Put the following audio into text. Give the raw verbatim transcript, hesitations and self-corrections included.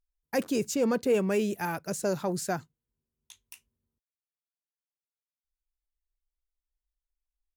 ake ce mata Yamai a ƙasar Hausa?